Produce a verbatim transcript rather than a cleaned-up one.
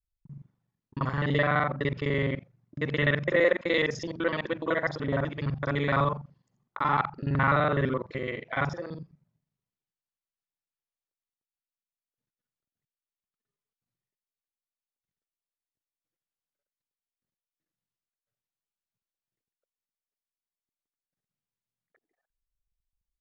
más allá de que de querer creer que es simplemente pura casualidad y que no está ligado a nada de lo que hacen.